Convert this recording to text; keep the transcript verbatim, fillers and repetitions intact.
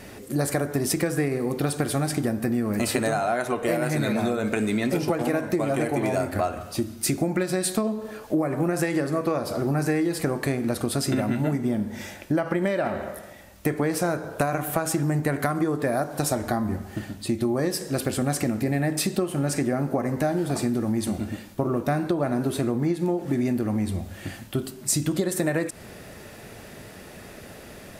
las características de otras personas que ya han tenido éxito. En general, hagas lo que en hagas general, en el mundo del emprendimiento, en cualquier actividad cualquier económica. Actividad, vale. si, si cumples esto, o algunas de ellas, no todas, algunas de ellas, creo que las cosas irán uh-huh. muy bien. La primera, te puedes adaptar fácilmente al cambio o te adaptas al cambio. Uh-huh. Si tú ves, las personas que no tienen éxito son las que llevan cuarenta años haciendo lo mismo. Uh-huh. Por lo tanto, ganándose lo mismo, viviendo lo mismo. Uh-huh. Tú, si tú quieres tener éxito,